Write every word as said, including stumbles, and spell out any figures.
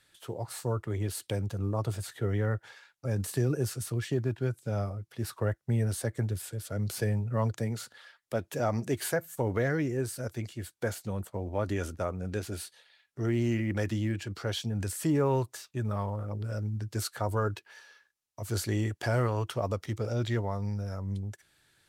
to Oxford, where he has spent a lot of his career and still is associated with. Uh, please correct me in a second if, if I'm saying wrong things. But um, except for where he is, I think he's best known for what he has done. And this is really made a huge impression in the field, you know, and, and discovered, obviously, parallel to other people, L G R one, um,